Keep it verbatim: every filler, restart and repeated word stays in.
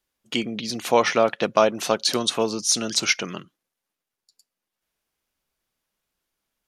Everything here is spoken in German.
gegen diesen Vorschlag der beiden Fraktionsvorsitzenden zu stimmen.